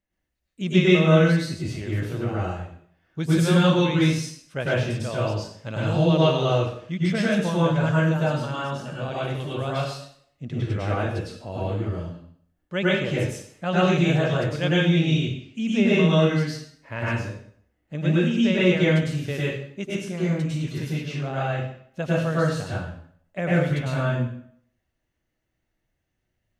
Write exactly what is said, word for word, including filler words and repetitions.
eBay Motors is here for the ride. With, With some elbow grease, fresh, fresh installs, and a whole lot of love, you transformed one hundred thousand miles and a body full of rust into, into a drive that's all your own. Brake, Brake kits, L E D headlights, whatever you need, eBay Motors has it. And with, and with eBay Guarantee Fit, it's guaranteed to fit your ride the, the first time, every time.